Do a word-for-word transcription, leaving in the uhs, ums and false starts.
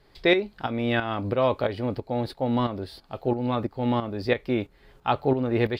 Tem a minha broca junto com os comandos, a coluna de comandos e aqui a coluna de revestimento.